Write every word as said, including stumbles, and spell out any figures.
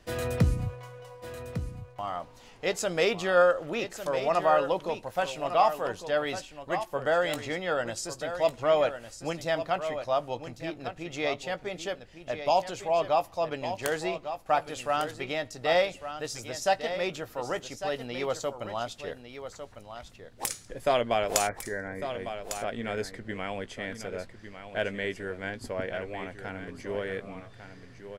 It's a major week for one of our local professional golfers. Derry's Rich Berberian Junior, an assistant club pro at Windham Country Club, will compete in the P G A Championship at Baltus Royal Golf Club in New Jersey. Practice rounds began today. This is the second major for Rich. He played in the U S Open last year. I thought about it last year, and I, I thought, you know, this could be my only chance at a, at a major event, so I, I want to kind of enjoy it. And,